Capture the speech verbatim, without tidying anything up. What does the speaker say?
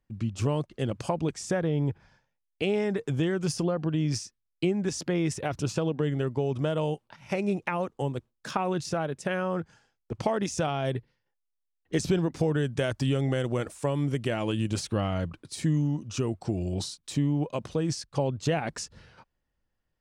be drunk in a public setting, and they're the celebrities in the space after celebrating their gold medal, hanging out on the college side of town, the party side. It's been reported that the young man went from the gala you described to Joe Cool's to a place called Jack's.